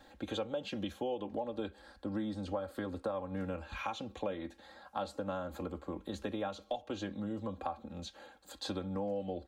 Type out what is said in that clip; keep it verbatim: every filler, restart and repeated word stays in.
Because I've mentioned before that one of the, the reasons why I feel that Darwin Núñez hasn't played as the nine for Liverpool is that he has opposite movement patterns to the normal